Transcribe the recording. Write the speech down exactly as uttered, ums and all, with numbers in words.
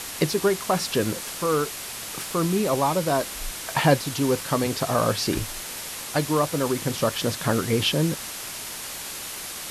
It's a great question. For for me, a lot of that had to do with coming to R R C. I grew up in a Reconstructionist congregation.